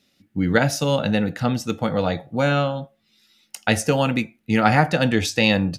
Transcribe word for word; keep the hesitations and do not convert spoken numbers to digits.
we wrestle, and then it comes to the point where like, well, I still want to be, you know, I have to understand